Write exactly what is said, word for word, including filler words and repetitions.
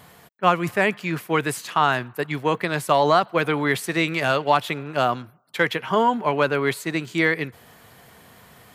God, we thank you for this time that you've woken us all up, whether we're sitting uh, watching um, church at home or whether we're sitting here in